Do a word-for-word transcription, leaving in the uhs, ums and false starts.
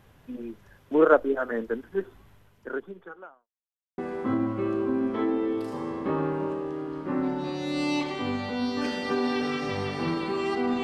y muy rápidamente. Entonces, recién charlaba.